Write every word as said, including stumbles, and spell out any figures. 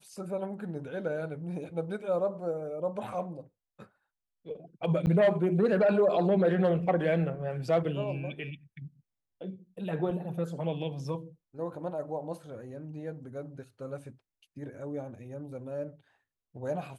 بس فعلا ممكن ندعي لها يعني، بن- احنا بندعي يا رب، يا رب ارحمنا. أب- بنقعد بندعي بقى اللي هو اللهم اجرنا من حر جهنم، يعني بسبب اه والله. ال... ال... الاجواء اللي احنا فيها، سبحان الله بالظبط. اللي هو كمان اجواء مصر الايام ديت بجد اختلفت كتير قوي عن ايام زمان، وبقينا